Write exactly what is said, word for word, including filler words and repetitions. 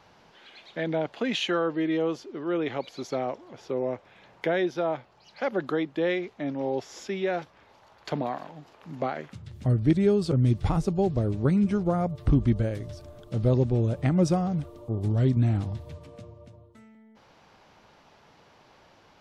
And uh, please share our videos. It really helps us out. So uh, guys, uh, have a great day, and we'll see ya tomorrow. Bye. Our videos are made possible by Ranger Rob Poopy Bags, available at Amazon right now.